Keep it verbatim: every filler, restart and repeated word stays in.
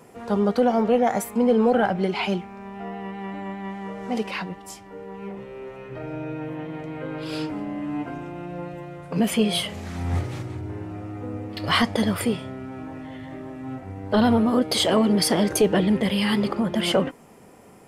طب ما طول عمرنا قاسمين المر قبل الحلو. مالك يا حبيبتي؟ مفيش، وحتى لو فيه طالما ما قلتش اول ما سالت يبقى اللي مداريه عنك ما اقدرش اقوله.